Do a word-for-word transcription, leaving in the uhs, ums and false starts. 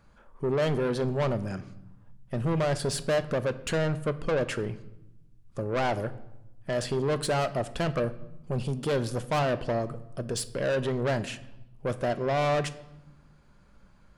who lingers in one of them, and whom I suspect of a turn for poetry, the rather, as he looks out of temper when he gives the fire-plug a disparaging wrench with that large